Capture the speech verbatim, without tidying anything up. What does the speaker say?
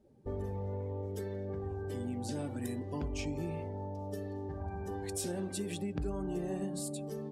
Kým zavriem oči, chcem ti vždy doniesť